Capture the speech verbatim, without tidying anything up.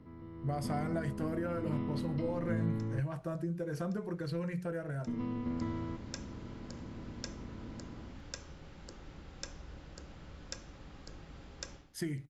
basada en la historia de los esposos Warren. Es bastante interesante porque eso es una historia real. Sí,